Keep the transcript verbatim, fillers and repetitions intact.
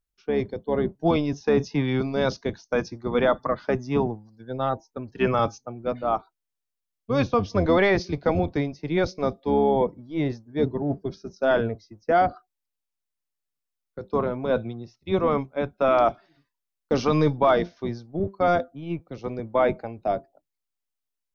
который по инициативе ЮНЕСКО, кстати говоря, проходил в двенадцатом-тринадцатом годах. Ну и, собственно говоря, если кому-то интересно, то есть две группы в социальных сетях, которые мы администрируем. Это Кожаный бай Фейсбука и Кожаный бай Контакта.